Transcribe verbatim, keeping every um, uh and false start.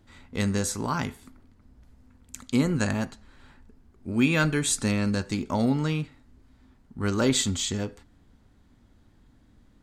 in this life. In that, we understand that the only relationship